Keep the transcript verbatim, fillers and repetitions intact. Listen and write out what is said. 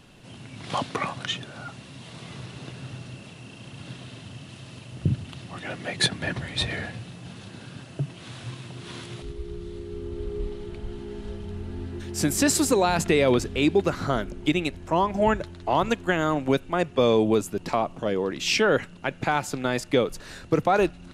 I promise you that. We're gonna make some memories here. Since this was the last day I was able to hunt, getting a pronghorn on the ground with my bow was the top priority. Sure, I'd pass some nice goats, but if I'd have